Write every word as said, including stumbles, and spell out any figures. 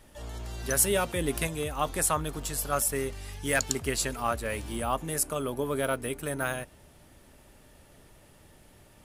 जैसे ही आप ये लिखेंगे आपके सामने कुछ इस तरह से ये एप्लीकेशन आ जाएगी। आपने इसका लोगो वगैरह देख लेना है।